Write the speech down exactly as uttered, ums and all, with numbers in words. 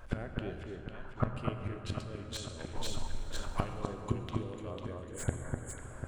fact is, I came here to tell you so. I know a good deal about everything.